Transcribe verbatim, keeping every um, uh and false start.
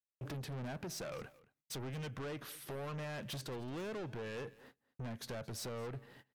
into an episode. So we're going to break format just a little bit next episode